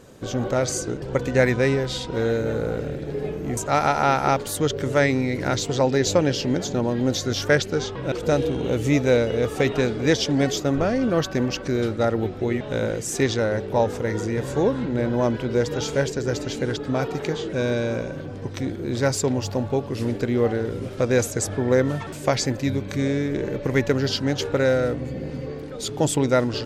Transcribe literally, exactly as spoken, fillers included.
Juntar-se, partilhar ideias. Uh, há, há, há pessoas que vêm às suas aldeias só nestes momentos, não nos momentos das festas. Uh, portanto, a vida é feita destes momentos também. Nós temos que dar o apoio, uh, seja qual freguesia for, né, no âmbito destas festas, destas feiras temáticas, uh, porque já somos tão poucos, no interior uh, padece esse problema. Faz sentido que aproveitemos estes momentos para se consolidarmos